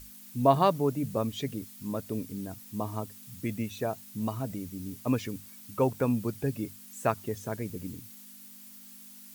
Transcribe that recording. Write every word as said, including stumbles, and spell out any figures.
ꯃꯍꯥꯕꯣꯙꯤꯚꯝꯁꯒꯤ ꯃꯇꯨꯡ ꯏꯟꯅ ꯃꯍꯥꯛ ꯕꯤꯗꯤꯁꯥ ꯃꯍꯥꯗꯦꯕꯤꯅꯤ ꯑꯃꯁꯨꯡ ꯒꯧꯇꯝ ꯕꯨꯗꯙꯒꯤ ꯁꯥꯀ꯭ꯌ ꯁꯥꯒꯩꯗꯒꯤꯅꯤ꯫